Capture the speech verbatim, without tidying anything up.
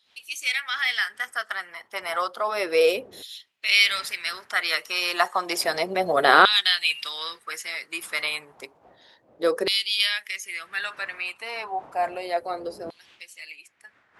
Y quisiera más adelante hasta trane- tener otro bebé, pero sí me gustaría que las condiciones mejoraran y todo fuese diferente. Yo creería que si Dios me lo permite, buscarlo ya cuando sea un especialista.